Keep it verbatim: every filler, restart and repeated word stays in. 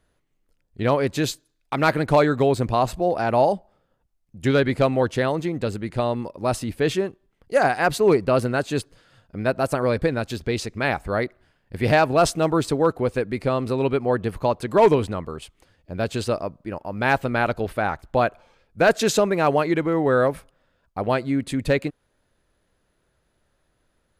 You know, it just, I'm not going to call your goals impossible at all. Do they become more challenging? Does it become less efficient? Yeah, absolutely it does. And that's just, I mean, that, that's not really opinion. That's just basic math, right? If you have less numbers to work with, it becomes a little bit more difficult to grow those numbers. And that's just a, a you know, a mathematical fact. But that's just something I want you to be aware of. I want you to take in